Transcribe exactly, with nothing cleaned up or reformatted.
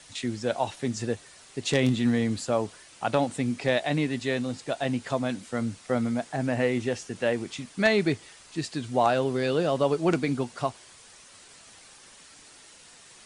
she was uh, off into the, the changing room. So I don't think uh, any of the journalists got any comment from, from Emma Hayes yesterday, which is maybe just as wild, really, although it would have been good cop.